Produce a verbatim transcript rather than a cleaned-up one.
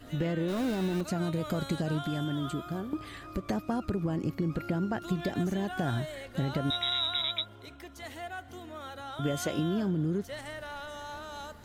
Beryl yang memecahkan rekor di Karibia menunjukkan betapa perubahan iklim berdampak tidak merata terhadap biasa ini yang menurut